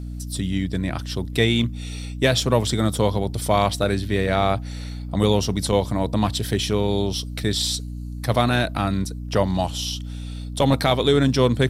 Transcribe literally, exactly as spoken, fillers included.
to you than the actual game. Yes, we're obviously going to talk about the farce that is V A R, and we'll also be talking about the match officials, Chris Kavanagh and John Moss. Dominic Calvert-Lewin and Jordan Pickford